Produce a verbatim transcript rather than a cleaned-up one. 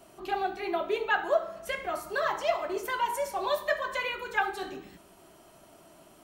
मुख्यमंत्री नवीन बाबू से प्रश्न आज ओडिशावासी समस्त पचारिया को चाहूछंती।